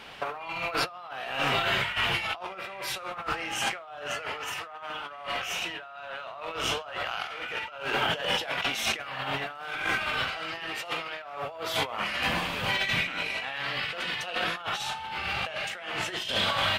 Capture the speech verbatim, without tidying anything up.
wrong was I, and I was also one of these guys that was throwing rocks, you know, I was like, oh, look at those, that junkie scum, you know, and then suddenly I was one, and it doesn't take much, that transition.